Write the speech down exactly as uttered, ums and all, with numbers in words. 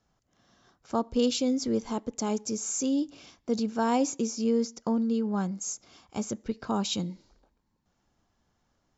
For patients with hepatitis C, the device is used only once, as a precaution.